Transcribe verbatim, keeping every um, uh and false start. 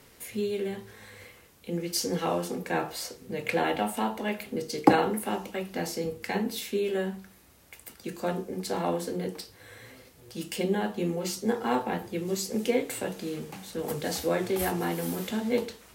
viele. In Witzenhausen gab es eine Kleiderfabrik, eine Zigarrenfabrik. Da sind ganz viele, die konnten zu Hause nicht. Die Kinder, die mussten arbeiten, die mussten Geld verdienen. So, und das wollte ja meine Mutter nicht.